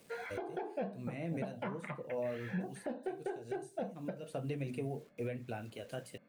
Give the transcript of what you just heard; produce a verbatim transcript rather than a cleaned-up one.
तो मैं, मेरा दोस्त और दूसरे कुछ कजिन्स थे, हम मतलब सबने मिलके वो इवेंट प्लान किया था अच्छे